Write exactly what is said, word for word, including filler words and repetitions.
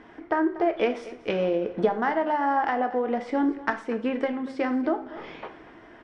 es eh, llamar a la, a la población a seguir denunciando